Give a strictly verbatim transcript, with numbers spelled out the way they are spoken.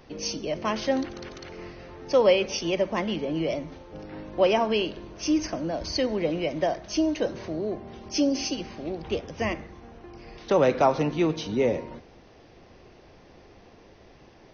企业发声。作为企业的管理人员，我要为基层的税务人员的精准服务、精细服务点个赞。作为高新技术企业，